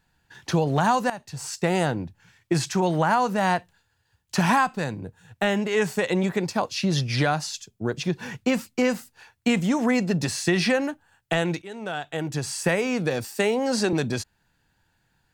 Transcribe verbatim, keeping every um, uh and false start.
To allow that to stand is to allow that to happen. And if, and you can tell she's just ripped. She goes, if, if, if you read the decision and in the, and to say the things in the decision,